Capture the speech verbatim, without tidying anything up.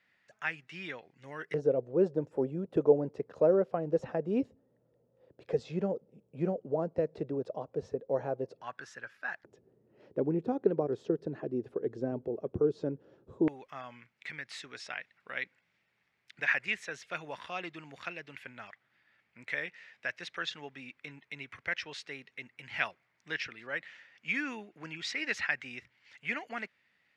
ideal, nor is it of wisdom for you to go into clarifying this hadith, because you don't you don't want that to do its opposite or have its opposite effect. That when you're talking about a certain hadith, for example, a person who um, commits suicide, right? The hadith says, فَهُوَ خَالِدٌ مُخَلَّدٌ فِي النَّارِ. Okay? That this person will be in, in a perpetual state in, in hell. Literally, right? You, when you say this hadith, you don't want to